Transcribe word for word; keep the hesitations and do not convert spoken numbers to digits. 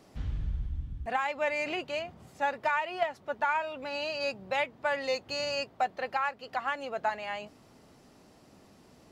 रायबरेली के सरकारी अस्पताल में एक बेड पर लेके एक पत्रकार की कहानी बताने आई।